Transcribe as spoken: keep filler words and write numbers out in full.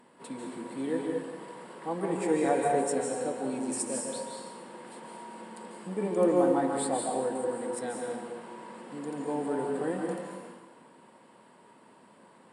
to your computer. I'm going to show you how to fix it in a couple easy steps. I'm going to go to my Microsoft Word for an example. I'm going to go over to print.